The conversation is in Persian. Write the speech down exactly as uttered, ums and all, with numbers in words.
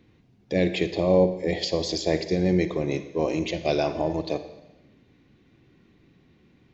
در کتاب احساس سکته نمی کنید با اینکه قلم ها متفاوت